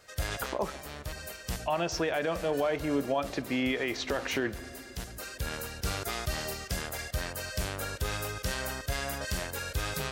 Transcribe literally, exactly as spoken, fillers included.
Quote. Honestly, I don't know why he would want to be a structured